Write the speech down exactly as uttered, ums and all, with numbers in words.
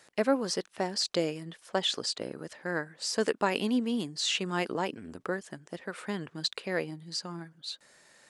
Ever was it fast day and fleshless day with her, so that by any means she might lighten the burthen that her friend must carry in his arms.